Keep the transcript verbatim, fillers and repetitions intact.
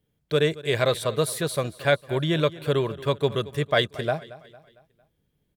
ରେ ଏହାର ସଦସ୍ୟ ସଂଖ୍ୟା କୋଡ଼ିଏ ଲକ୍ଷରୁ ଊର୍ଦ୍ଧ୍ବକୁ ବୃଦ୍ଧି ପାଇଥିଲା ।